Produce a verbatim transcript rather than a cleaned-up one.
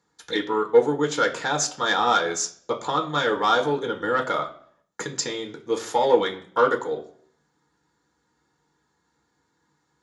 paper over which I cast my eyes upon my arrival in America contained the following article.